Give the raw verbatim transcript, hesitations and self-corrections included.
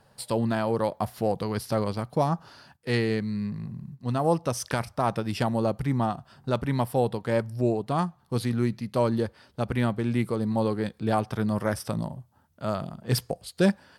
costa un euro a foto questa cosa qua. E una volta scartata, diciamo, la prima, la prima foto che è vuota, così lui ti toglie la prima pellicola in modo che le altre non restano uh, esposte,